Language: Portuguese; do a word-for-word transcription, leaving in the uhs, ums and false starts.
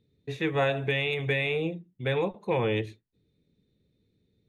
Festivais bem, bem, bem loucões.